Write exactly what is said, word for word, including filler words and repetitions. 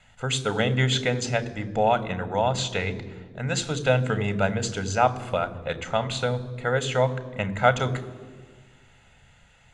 First, the reindeer skins had to be bought in a raw state, and this was done for me by Mister Zapfa at Tromsø, Karasjok, and Kautokeino.